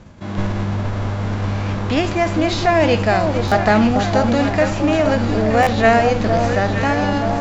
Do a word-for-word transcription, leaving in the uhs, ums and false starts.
Песня смешариков, потому что только смелых уважает высота.